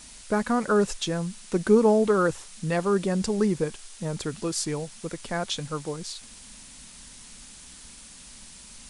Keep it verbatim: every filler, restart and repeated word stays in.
"Back on Earth, Jim. The good old Earth. Never again to leave it," answered Lucille, with a catch in her voice.